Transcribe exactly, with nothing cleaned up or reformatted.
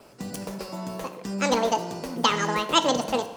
I'm gonna leave it down all the way. Actually, maybe just turn it